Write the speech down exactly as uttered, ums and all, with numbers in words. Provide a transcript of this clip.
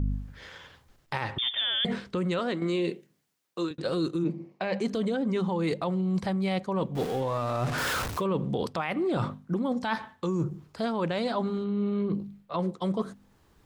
À, tôi nhớ hình như ừ ừ ừ à, ý tôi nhớ hình như hồi ông tham gia câu lạc bộ ờ, câu lạc bộ toán nhỉ, đúng không ta? Ừ, thế hồi đấy ông ông ông có